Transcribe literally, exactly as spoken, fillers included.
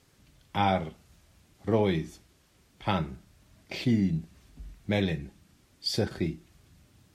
ar, roedd, pan, llun, melyn, sychu.